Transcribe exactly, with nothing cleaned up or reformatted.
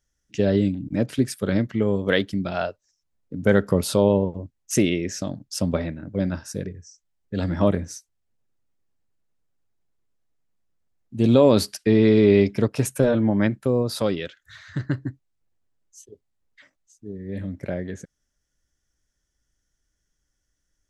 que hay en Netflix, por ejemplo, Breaking Bad, Better Call Saul. Sí, son, son buenas, buenas series, de las mejores. The Lost, eh, creo que hasta el momento Sawyer. Sí, sí, es un crack ese.